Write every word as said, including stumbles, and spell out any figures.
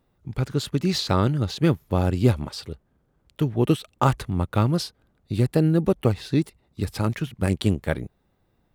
بدقسمتی سان ٲس مےٚ واریاہ مسلہٕ تہٕ ووتُس اتھ مقامس ییٚتٮ۪ن نہٕ بہٕ تۄہہ سۭتۍ یژھان چھس بینکنگ کرٕنۍ۔